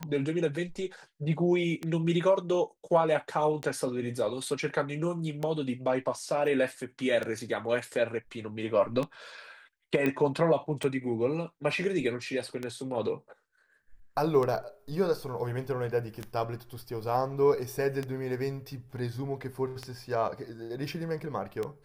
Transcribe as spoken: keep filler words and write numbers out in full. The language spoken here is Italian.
del duemilaventi di cui non mi ricordo quale account è stato utilizzato. Sto cercando in ogni modo di bypassare l'F P R, si chiama, o F R P, non mi ricordo, che è il controllo appunto di Google, ma ci credi che non ci riesco in nessun modo? Allora, io adesso non- ovviamente non ho idea di che tablet tu stia usando e se è del duemilaventi presumo che forse sia... che- Riesci a dirmi anche il marchio?